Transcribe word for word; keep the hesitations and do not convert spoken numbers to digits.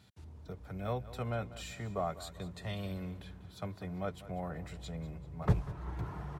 The penultimate shoebox contained something much more interesting: money.